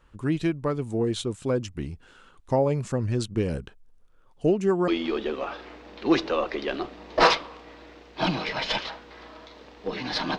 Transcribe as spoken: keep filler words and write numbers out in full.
greeted by the voice of Fledgeby, calling from his bed. "Hold your right."